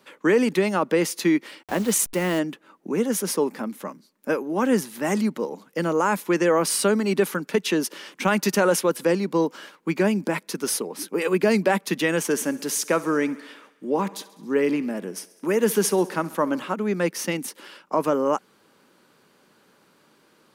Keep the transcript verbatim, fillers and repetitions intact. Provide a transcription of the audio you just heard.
Really doing our best to understand, where does this all come from? Uh, what is valuable in a life where there are so many different pictures trying to tell us what's valuable? We're going back to the source. We're going back to Genesis and discovering what really matters. Where does this all come from, and how do we make sense of a life?